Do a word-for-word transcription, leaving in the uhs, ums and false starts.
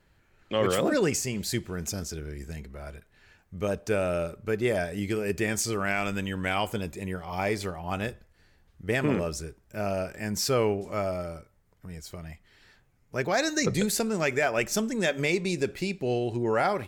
Oh, which really? really seems super insensitive if you think about it. But uh, but yeah, you can, it dances around, and then your mouth and it, and your eyes are on it. Bama hmm. loves it, uh, and so uh, I mean, it's funny. Like, why didn't they do something like that? Like something that maybe the people who are out